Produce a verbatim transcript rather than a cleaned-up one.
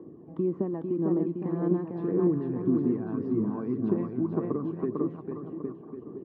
Chiesa latinoamericana c'è un entusiasmo e c'è una prospettiva.